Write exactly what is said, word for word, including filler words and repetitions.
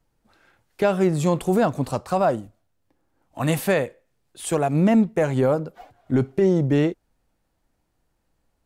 car ils y ont trouvé un contrat de travail. En effet, sur la même période, le P I B